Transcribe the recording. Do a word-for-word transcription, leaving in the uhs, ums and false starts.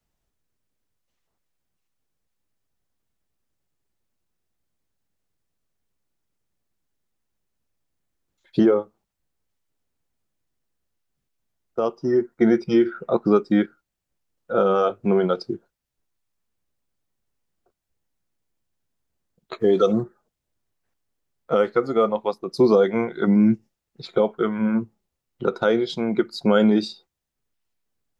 Vier. Dativ, Genitiv, Akkusativ, äh, Nominativ. Okay, dann. Äh, ich kann sogar noch was dazu sagen. Im, ich glaube, im Lateinischen gibt es, meine ich,